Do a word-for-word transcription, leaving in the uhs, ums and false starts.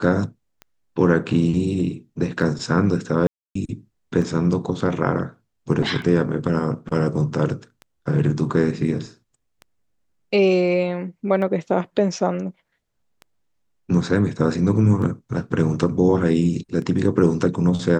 Acá, por aquí descansando, estaba ahí pensando cosas raras. Por eso te llamé para, para contarte. A ver, ¿tú qué decías? Eh, bueno, ¿qué estabas pensando? No sé, me estaba haciendo como la- las preguntas bobas ahí, la típica pregunta que uno se